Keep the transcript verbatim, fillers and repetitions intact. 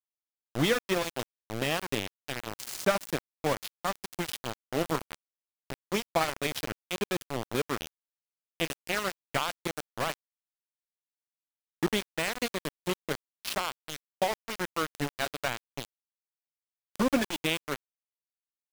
We are dealing with mandate and an excessive force, constitutional overreach, complete violation of individual liberty, inherent God-given right. You're being mandated to take the shot being falsely referred to as a vaccine, proven to be dangerous.